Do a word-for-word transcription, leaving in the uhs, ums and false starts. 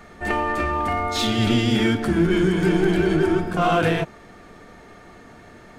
散りゆく彼